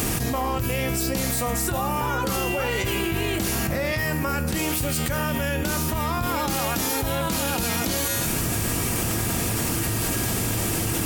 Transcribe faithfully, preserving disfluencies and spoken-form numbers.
Morning seems so far away, and my dreams just coming apart.